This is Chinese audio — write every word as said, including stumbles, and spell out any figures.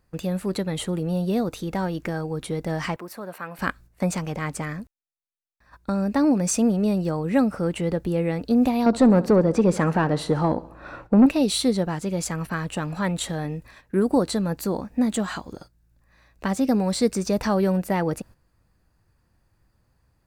天赋这本书里面也有提到一个我觉得还不错的方法，分享给大家。嗯、呃，当我们心里面有任何觉得别人应该要这么做的这个想法的时候，我们可以试着把这个想法转换成如果这么做那就好了，把这个模式直接套用在我